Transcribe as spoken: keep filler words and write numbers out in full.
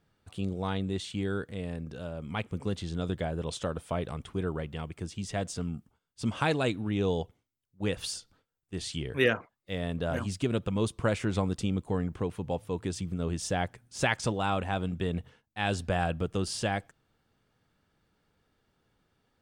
line this year, and uh, Mike McGlinchey is another guy that'll start a fight on Twitter right now because he's had some some highlight reel whiffs this year. Yeah. And uh, yeah. he's given up the most pressures on the team according to Pro Football Focus, even though his sack sacks allowed haven't been as bad, but those sack